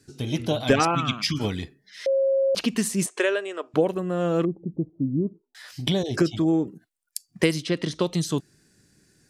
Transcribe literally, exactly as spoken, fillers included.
Сателита, да. А не сме ги чували. Всичките са изстреляни на борда на руските съюз. Гледайте. Като тези четиристотин са от